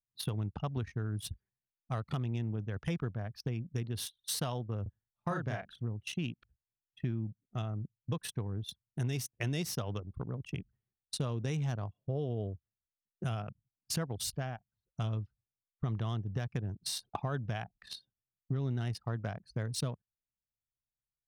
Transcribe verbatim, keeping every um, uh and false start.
So when publishers are coming in with their paperbacks, they, they just sell the hardbacks real cheap to um, bookstores, and they and they sell them for real cheap. So they had a whole uh, several stacks of From Dawn to Decadence hardbacks, really nice hardbacks there. So